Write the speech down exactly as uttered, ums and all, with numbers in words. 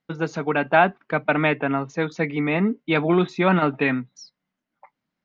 de seguretat que permeten el seu seguiment i evolució en el temps.